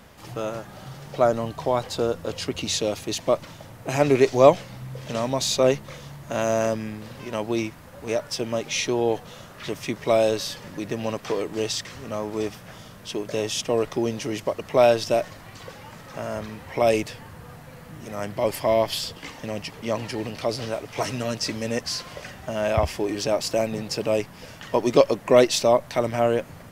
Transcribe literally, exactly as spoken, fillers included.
Uh, playing on quite a, a tricky surface, but I handled it well, you know, I must say. Um, you know, we, we had to make sure there's a few players we didn't want to put at risk, you know, with sort of their historical injuries, but the players that um, played, you know, in both halves, you know, young Jordan Cousins had to play ninety minutes. Uh, I thought he was outstanding today. But we got a great start. Callum Harriott,